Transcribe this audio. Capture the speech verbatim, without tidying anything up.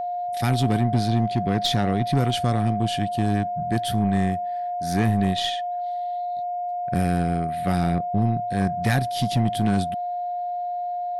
فرض رو بر این بذاریم که باید شرایطی براش فراهم باشه که بتونه ذهنش و اون درکی که میتونه از